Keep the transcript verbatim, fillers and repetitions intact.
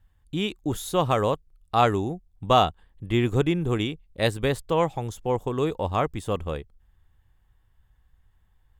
ই উচ্চ হাৰত আৰু/বা দীৰ্ঘদিন ধৰি এছবেষ্টছৰ সংস্পৰ্শলৈ অহাৰ পিছত হয়।